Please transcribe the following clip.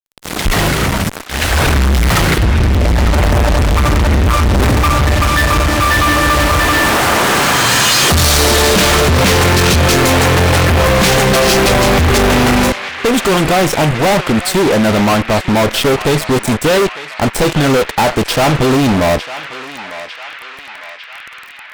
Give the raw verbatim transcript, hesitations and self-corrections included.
What's going on, guys, and welcome to another Minecraft mod showcase, where today I'm taking a look at the trampoline mod.